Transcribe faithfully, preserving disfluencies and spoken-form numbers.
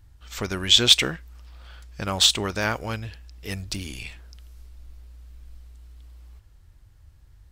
for the resistor, and I'll store that one in D.